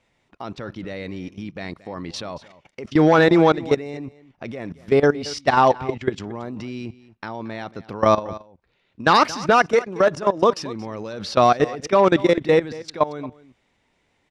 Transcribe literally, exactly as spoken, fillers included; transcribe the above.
on Turkey Day, and he, he banked for me. So if you want anyone to get in, again, very stout Patriots run D. Allen may have to throw. Knox is not getting red zone looks anymore, Liv. So it's going to Gabe Davis. It's going